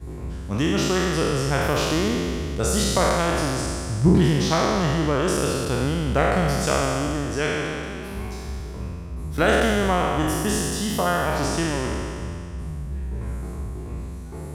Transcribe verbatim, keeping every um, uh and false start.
Und dementsprechend sollten Sie halt verstehen, dass Sichtbarkeit wirklich entscheidend hierbei ist als Unternehmen. Da können soziale Medien sehr gut helfen. Vielleicht gehen wir mal jetzt ein bisschen tiefer ein auf das Thema